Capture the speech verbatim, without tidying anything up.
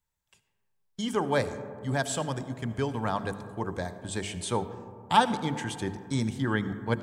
Either way, you have someone that you can build around at the quarterback position. So I'm interested in hearing what